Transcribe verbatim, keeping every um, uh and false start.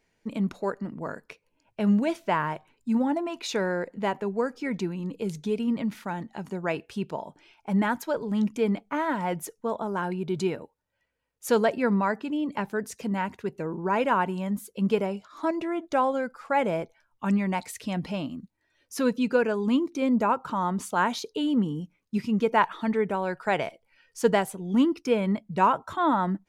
important work. And with that, you want to make sure that the work you're doing is getting in front of the right people. And that's what LinkedIn ads will allow you to do. So let your marketing efforts connect with the right audience and get a one hundred dollars credit on your next campaign. So if you go to linkedin.com slash Amy, you can get that one hundred dollars credit. So that's linkedin.com